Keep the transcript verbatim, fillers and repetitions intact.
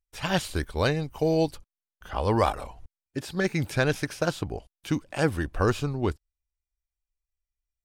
fantastic land called Colorado. It's making tennis accessible to every person with